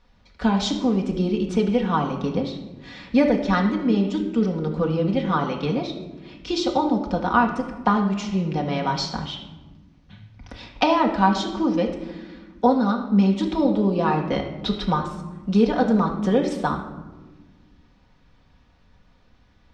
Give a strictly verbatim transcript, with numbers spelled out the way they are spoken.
karşı kuvveti geri itebilir hale gelir ya da kendi mevcut durumunu koruyabilir hale gelir, kişi o noktada artık ben güçlüyüm demeye başlar. Eğer karşı kuvvet ona mevcut olduğu yerde tutmaz, geri adım attırırsa